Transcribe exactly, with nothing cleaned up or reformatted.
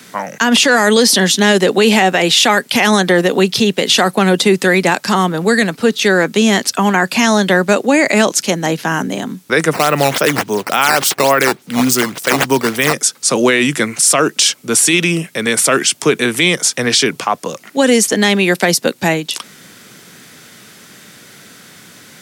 home. I'm sure our listeners know that we have a Shark calendar that we keep at shark ten twenty-three dot com, and we're going to put your events on our calendar, but where else can they find them? They can find them on Facebook. I've started using Facebook events, so where you can search the city and then search, put events, and it should pop up. What is the name of your Facebook page?